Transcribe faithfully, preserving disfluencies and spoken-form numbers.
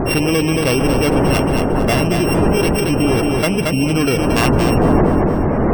ങ്ങളൊന്നും കൈവരിക്കാത്ത ബാങ്കിന്റെ സുരക്ഷ രീതിയിൽ തന്റെ ടീമിനോട്